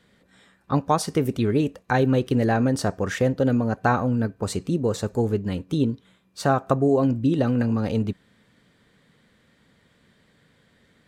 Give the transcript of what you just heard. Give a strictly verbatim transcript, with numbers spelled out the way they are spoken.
Ang positivity rate ay may kinalaman sa porsyento ng mga taong nagpositibo sa COVID nineteen sa kabuuang bilang ng mga individual.